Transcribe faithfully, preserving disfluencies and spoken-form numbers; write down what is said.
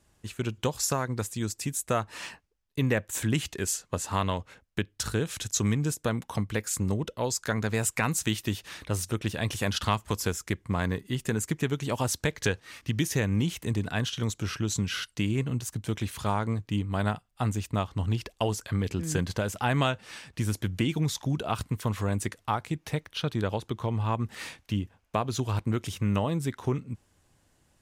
Ich würde doch sagen, dass die Justiz da in der Pflicht ist, was Hanau betrifft, zumindest beim komplexen Notausgang. Da wäre es ganz wichtig, dass es wirklich eigentlich einen Strafprozess gibt, meine ich. Denn es gibt ja wirklich auch Aspekte, die bisher nicht in den Einstellungsbeschlüssen stehen. Und es gibt wirklich Fragen, die meiner Ansicht nach noch nicht ausermittelt mhm. sind. Da ist einmal dieses Bewegungsgutachten von Forensic Architecture, die da rausbekommen haben. Die Barbesucher hatten wirklich neun Sekunden